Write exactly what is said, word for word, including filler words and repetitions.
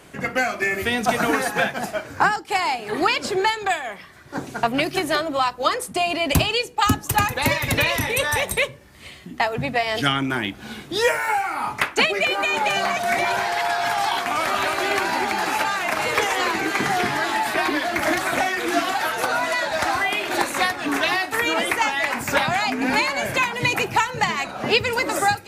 The bell, Danny. Fans get no respect. Okay, which member of New Kids on the Block once dated eighties pop star bang, Tiffany? Bang, bang. That would be banned. John Knight. Yeah! Ding, ding, ding, ding, ding, ding! Three to seven. All right, the band is starting to make a comeback, even with a broken